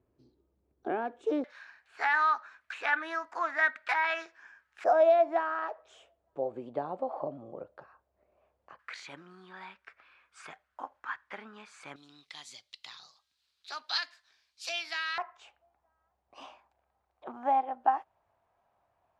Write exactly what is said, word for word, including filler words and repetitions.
Radši se ho Křemílku zeptej, co je zač, povídá Vochomůrka. A Křemílek se opatrně Semínka zeptal. Co pak si zač? Verba.